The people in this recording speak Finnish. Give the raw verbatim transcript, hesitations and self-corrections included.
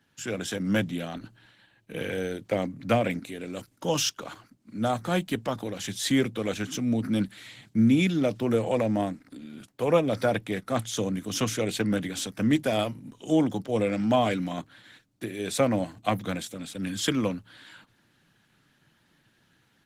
sosiaalisen mediaan tai darin kielellä, koska nämä kaikki pakolaiset, siirtolaiset ja muut, niin niillä tulee olemaan todella tärkeää katsoa niin kuin sosiaalisessa mediassa, että mitä ulkopuolinen maailma sanoo Afganistanissa, niin silloin